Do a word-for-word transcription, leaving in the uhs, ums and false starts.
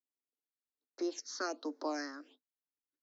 певца тупая.